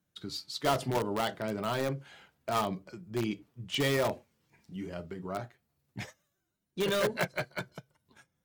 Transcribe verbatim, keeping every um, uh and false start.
because Scott's more of a rack guy than I am. Um, the jail, you have Big Rack? You know,